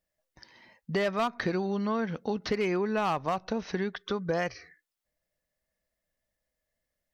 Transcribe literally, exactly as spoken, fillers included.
Det var kronor och treo lavat och frukt och bär.